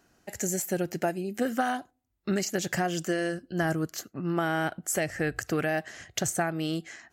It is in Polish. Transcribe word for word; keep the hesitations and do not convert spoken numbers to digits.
Jak to ze stereotypami bywa, myślę, że każdy naród ma cechy, które czasami